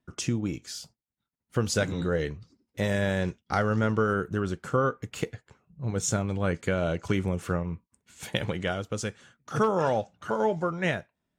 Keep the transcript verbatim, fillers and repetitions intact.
for two weeks from second mm-hmm. grade. And I remember there was a cur, a ki- almost sounded like uh, Cleveland from Family Guy. I was about to say, Curl, Curl Burnett.